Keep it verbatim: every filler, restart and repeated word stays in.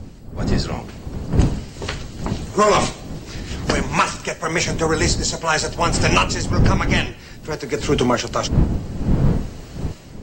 What is wrong? Roloff, we must get permission to release the supplies at once. The Nazis will come again. Try to get through to Marshal Tosh.